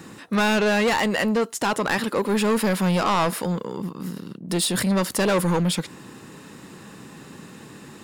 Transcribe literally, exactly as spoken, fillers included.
Maar uh, ja, en, en dat staat dan eigenlijk ook weer zo ver van je af. Om, dus we gingen wel vertellen over homoseksualiteit.